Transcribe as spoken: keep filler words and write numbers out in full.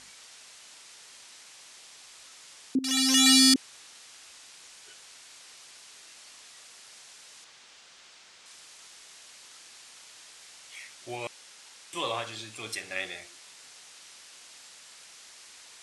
我做的话就是做简单一点。